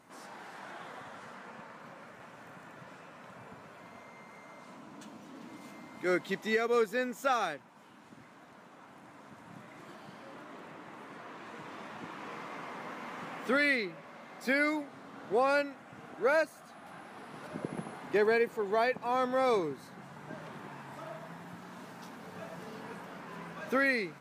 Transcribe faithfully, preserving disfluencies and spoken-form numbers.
Good, keep the elbows inside. Three, two, one, rest. Get ready for right arm rows. Three.